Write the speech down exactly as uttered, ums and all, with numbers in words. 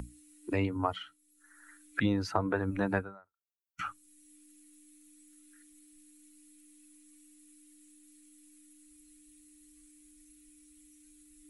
Neyim var? Bir insan benimle neden?